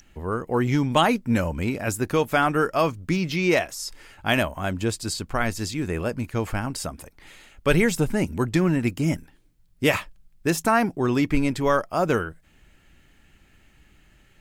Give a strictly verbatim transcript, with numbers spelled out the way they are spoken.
Or you might know me as the co-founder of B G S. I know, I'm just as surprised as you. They let me co-found something. But here's the thing. We're doing it again. Yeah, this time we're leaping into our other